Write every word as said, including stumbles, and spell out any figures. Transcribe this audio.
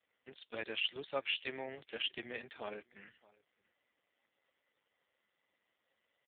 ist bei der Schlussabstimmung der Stimme enthalten.